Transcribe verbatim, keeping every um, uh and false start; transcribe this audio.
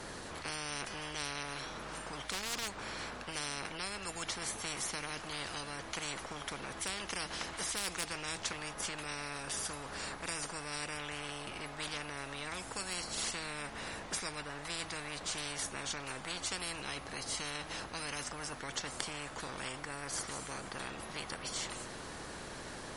kulturu, na nove mogućnosti saradnje ova tri kulturna centra. Sa gradonačelnicima su razgovarali Biljana Mijalković, Slobodan Vidović i Snežana Bićanin. Najpre će ovaj razgovor započeti kolega Slobodan Vidović.